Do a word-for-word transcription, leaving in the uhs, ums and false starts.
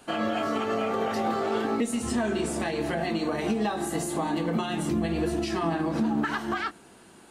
This is Tony's favourite anyway. He loves this one. It reminds him when he was a child.